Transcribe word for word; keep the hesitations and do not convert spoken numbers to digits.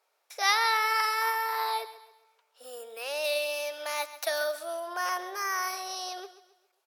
כאן הנה מה טוב ומה נעים